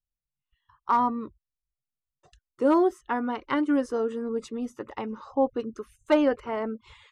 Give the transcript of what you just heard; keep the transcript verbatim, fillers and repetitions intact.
Um, those are my end resolutions, which means that I'm hoping to fail at them